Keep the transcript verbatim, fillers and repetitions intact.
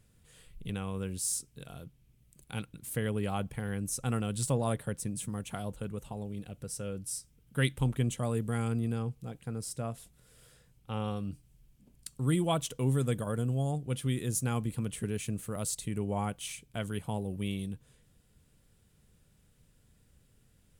You know, there's uh, Fairly Odd Parents. I don't know, just a lot of cartoons from our childhood with Halloween episodes. Great Pumpkin, Charlie Brown, you know, that kind of stuff. Um, rewatched Over the Garden Wall, which we is now become a tradition for us two to watch every Halloween.